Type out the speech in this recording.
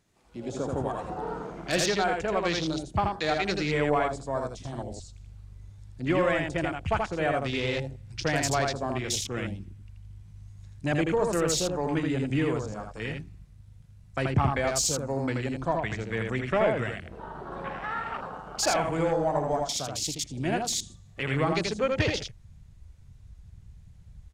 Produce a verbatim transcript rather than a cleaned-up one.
Give yourself a worry. As you know, television is pumped out into the airwaves by the channels, and your antenna plucks it out of the air and translates it onto your screen. Now, because there are several million viewers out there, they pump out several million copies of every program. So if we all want to watch, say, sixty minutes, everyone gets a good picture.